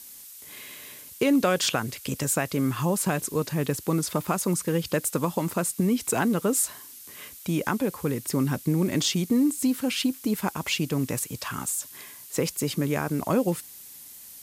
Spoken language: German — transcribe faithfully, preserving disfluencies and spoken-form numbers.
In Deutschland geht es seit dem Haushaltsurteil des Bundesverfassungsgerichts letzte Woche um fast nichts anderes. Die Ampelkoalition hat nun entschieden, sie verschiebt die Verabschiedung des Etats. sechzig Milliarden Euro